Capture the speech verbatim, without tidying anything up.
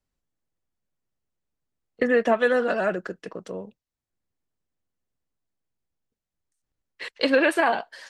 え、で、食べながら歩くってこと？え、それさ